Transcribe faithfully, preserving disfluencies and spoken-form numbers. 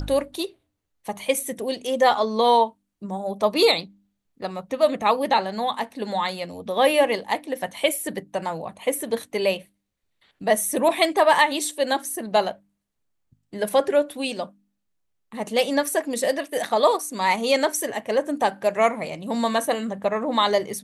تركي، فتحس تقول ايه ده، الله. ما هو طبيعي لما بتبقى متعود على نوع اكل معين وتغير الاكل فتحس بالتنوع، تحس باختلاف. بس روح انت بقى عيش في نفس البلد لفترة طويلة، هتلاقي نفسك مش قادر ت... خلاص، ما هي نفس الاكلات انت هتكررها. يعني هم مثلا هتكررهم على الاسبوع